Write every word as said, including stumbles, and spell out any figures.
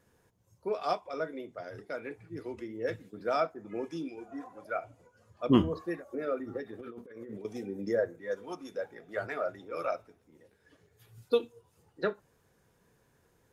को आप अलग नहीं पाए। एक आइडेंटिटी हो गई है कि गुजरात मोदी मोदी गुजरात। अभी वो स्टेज आने वाली है जिसमें लोग कहेंगे Modi in India India Modi that अभी आने वाली है और आ सकती है। तो जब